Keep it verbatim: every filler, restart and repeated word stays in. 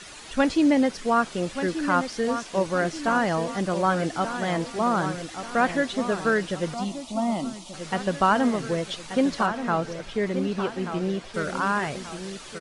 Twenty minutes walking through copses, over a stile, and along an upland lawn brought her to the verge of a deep glen, at the bottom of which Hintock House appeared immediately beneath her eye.